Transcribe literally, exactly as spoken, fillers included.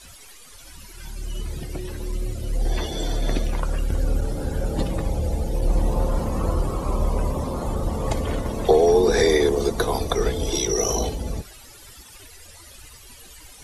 All hail the conquering hero.